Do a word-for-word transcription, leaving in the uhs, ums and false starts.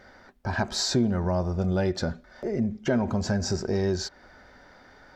perhaps sooner rather than later. In general consensus is